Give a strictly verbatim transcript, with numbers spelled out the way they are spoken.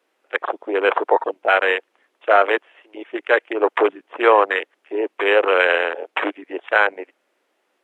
su cui adesso può contare Chavez, significa che l'opposizione, che per eh, più di dieci anni